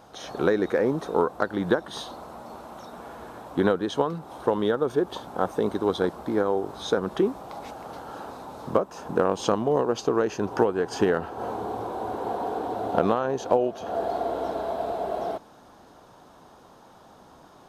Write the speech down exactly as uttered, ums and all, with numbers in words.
lelijke eend or ugly ducks. You know this one from the other vid. I think it was a P L seventeen. But there are some more restoration projects here. A nice old